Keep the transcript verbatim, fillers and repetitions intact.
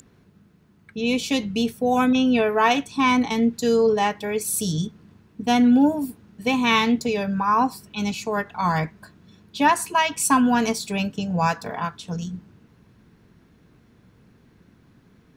You should be forming your right hand into letter C. Then move the hand to your mouth in a short arc, just like someone is drinking water actually.